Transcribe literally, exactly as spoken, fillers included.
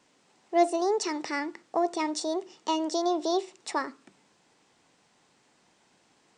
Rosaline Changpang, O Thiam Chin, and Genevieve Chua.